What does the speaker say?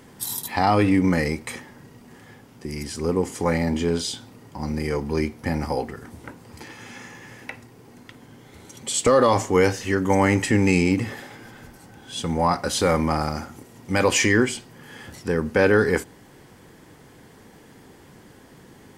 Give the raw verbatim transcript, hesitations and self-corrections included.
how you make these little flanges on the oblique pen holder. To start off with, you're going to need some some uh, metal shears. They're better if